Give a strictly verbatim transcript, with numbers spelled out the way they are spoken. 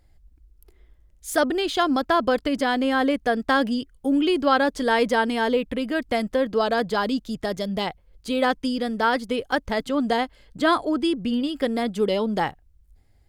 सभनें शा मता बरते जाने आह्‌ले तंता गी उंगली द्वारा चलाए जाने आह्‌ले ट्रिगर तैंतर द्वारा जारी कीता जंदा ऐ, जेह्‌ड़ा तीर अंदाज दे हत्थै च होंदा ऐ जां ओह्‌दी बीणी कन्नै जुड़े होंदा ऐ।